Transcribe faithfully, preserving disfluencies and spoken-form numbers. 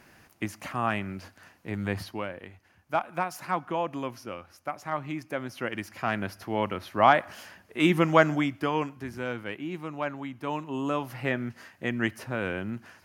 is kind in this way. That, that's how God loves us. That's how he's demonstrated his kindness toward us, right? Even when we don't deserve it, even when we don't love him in return,